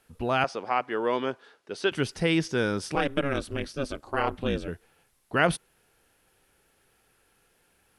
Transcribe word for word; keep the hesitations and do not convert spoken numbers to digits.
blast of hoppy aroma. The citrus taste and slight bitterness makes this a crowd pleaser. Grab